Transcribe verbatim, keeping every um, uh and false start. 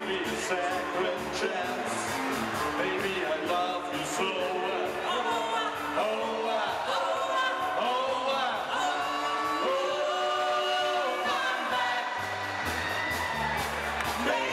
Second chance, baby, I love you so well. Oh, oh, oh, oh, oh, oh, come back.